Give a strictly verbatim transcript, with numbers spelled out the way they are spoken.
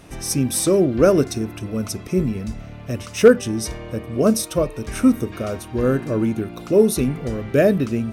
seems so relative to one's opinion, and churches that once taught the truth of God's Word are either closing or abandoning